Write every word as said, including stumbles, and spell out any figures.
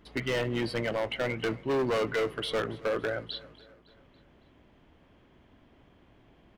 began using an alternative blue logo for certain programs.